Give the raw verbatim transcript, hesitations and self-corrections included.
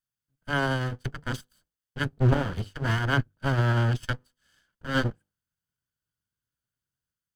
Det må ikke være kjøtt.